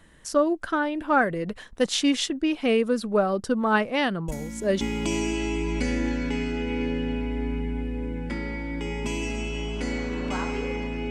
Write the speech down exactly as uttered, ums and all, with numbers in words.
so kind-hearted that she should behave as well to my animals as